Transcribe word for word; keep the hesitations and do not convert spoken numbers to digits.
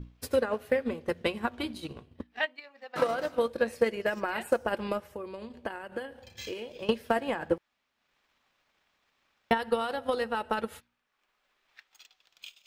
misturar o fermento, é bem rapidinho. Agora vou transferir a massa para uma forma untada e enfarinhada. E agora vou levar para o